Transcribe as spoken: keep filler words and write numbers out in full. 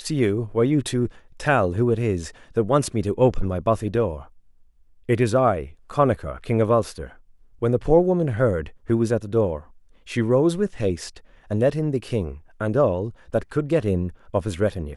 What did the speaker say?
to you were you to tell who it is that wants me to open my bothy door. It is I, Connachar, King of Ulster. When the poor woman heard who was at the door, she rose with haste and let in the king and all that could get in of his retinue.